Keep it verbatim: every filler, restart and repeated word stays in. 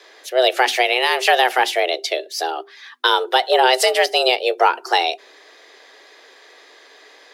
It's really frustrating, and I'm sure they're frustrated too. So, um, but, you know, it's interesting that you brought Clay.